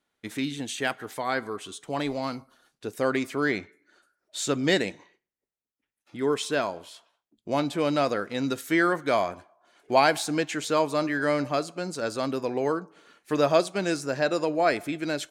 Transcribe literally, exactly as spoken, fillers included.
Ephesians chapter five, verses twenty-one to thirty-three. Submitting yourselves one to another in the fear of God. Wives, submit yourselves unto your own husbands as unto the Lord. For the husband is the head of the wife, even as